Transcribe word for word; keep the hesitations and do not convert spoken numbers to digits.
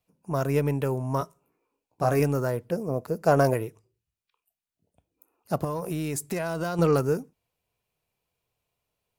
മറിയമിൻ്റെ ഉമ്മ പറയുന്നതായിട്ട് നമുക്ക് കാണാൻ കഴിയും. അപ്പോൾ ഈ ഇസ്തിആദ എന്നുള്ളത്